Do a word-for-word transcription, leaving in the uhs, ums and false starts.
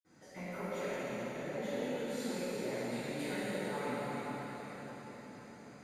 and quick training eventually persuades them to return to the farmland.